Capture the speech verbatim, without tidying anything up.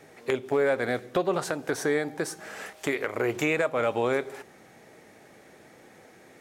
él pueda tener todos los antecedentes que requiera para poder